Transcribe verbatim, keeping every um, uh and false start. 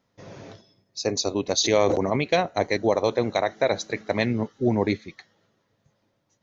Sense dotació econòmica, aquest guardó té un caràcter estrictament honorífic.